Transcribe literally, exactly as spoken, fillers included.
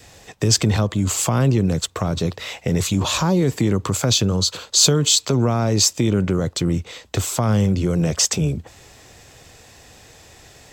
This can help you find your next project, and if you hire theater professionals, search the Rise Theater Directory to find your next team.